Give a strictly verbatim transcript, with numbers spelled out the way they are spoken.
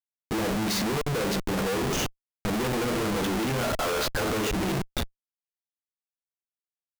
L'admissió dels guanyadors havia donat la majoria a les cambres unides.